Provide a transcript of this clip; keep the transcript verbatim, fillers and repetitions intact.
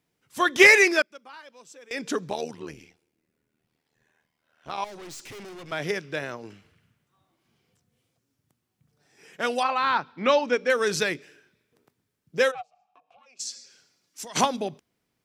Forgetting that the Bible said, enter boldly. I always came in with my head down. And while I know that there is a, there is a place for humble